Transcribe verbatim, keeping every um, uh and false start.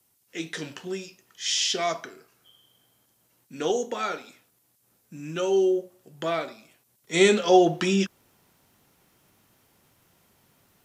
a complete shocker. Nobody, nobody, N O B